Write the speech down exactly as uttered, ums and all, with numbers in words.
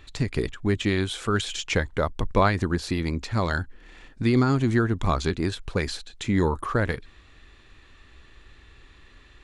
ticket, which is first checked up by the receiving teller, the amount of your deposit is placed to your credit.